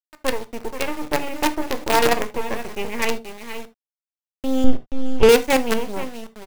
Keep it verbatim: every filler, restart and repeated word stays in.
pero si tú quieres hacer el caso, te puedo dar la receta que tienes ahí. Y ese mismo